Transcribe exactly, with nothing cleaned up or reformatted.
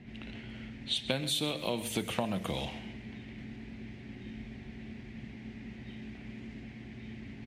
Spencer of the Chronicle.